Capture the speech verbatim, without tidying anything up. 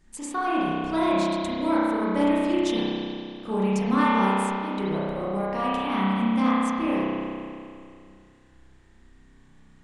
Society pledged to work for a better future. According to my lights, I do what poor work I can in that spirit.